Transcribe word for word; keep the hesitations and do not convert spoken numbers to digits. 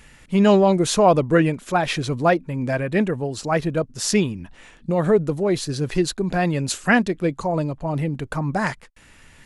He no longer saw the brilliant flashes of lightning that at intervals lighted up the scene, nor heard the voices of his companions frantically calling upon him to come back.